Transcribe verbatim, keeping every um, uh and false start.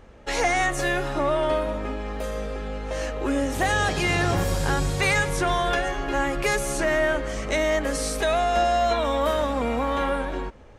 Hands are home. Without you, I feel torn like a sail in a storm.